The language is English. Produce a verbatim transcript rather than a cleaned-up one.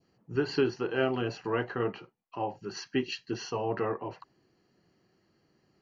This is the earliest record of the speech disorder of